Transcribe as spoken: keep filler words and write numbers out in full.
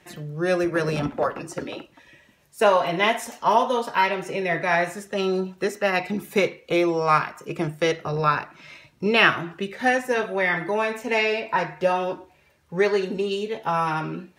It's really, really important to me. So, and that's all those items in there, guys. This thing, this bag can fit a lot. It can fit a lot. Now, because of where I'm going today, I don't really need um,